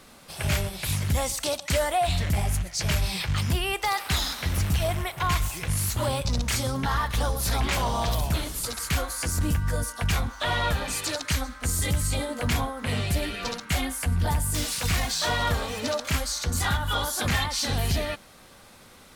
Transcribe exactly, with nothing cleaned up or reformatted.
Let's get dirty. That's my jam. I need that uh, to get me off. Sweating till my clothes come off. It's explosive speakers are pumping. Still jumping six in the morning. Table dancing, glasses of passion. No questions, time for some action.